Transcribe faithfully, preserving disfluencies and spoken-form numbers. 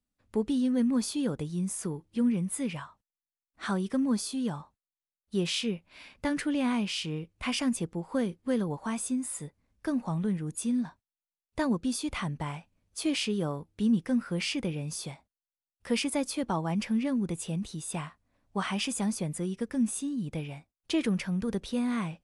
不必因为莫须有的因素庸人自扰。好一个莫须有！也是，当初恋爱时，他尚且不会为了我花心思，更遑论如今了。但我必须坦白，确实有比你更合适的人选。可是，在确保完成任务的前提下，我还是想选择一个更心仪的人。这种程度的偏爱，